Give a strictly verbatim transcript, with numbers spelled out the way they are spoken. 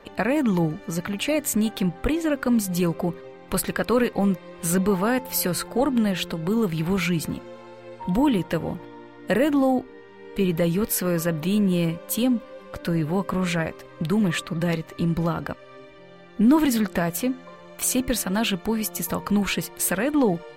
Редлоу заключает с неким призраком сделку, после которой он забывает все скорбное, что было в его жизни. Более того, Редлоу передает свое забвение тем, кто его окружает, думая, что дарит им благо. Но в результате все персонажи повести, столкнувшись с Редлоу,